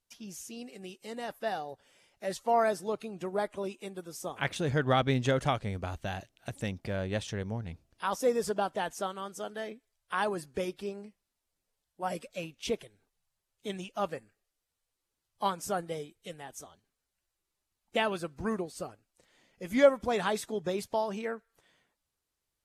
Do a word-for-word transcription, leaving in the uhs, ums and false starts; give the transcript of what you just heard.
he's seen in the N F L as far as looking directly into the sun. I actually heard Robbie and Joe talking about that, I think, uh, yesterday morning. I'll say this about that sun on Sunday. I was baking like a chicken in the oven on Sunday in that sun. That was a brutal sun. If you ever played high school baseball here,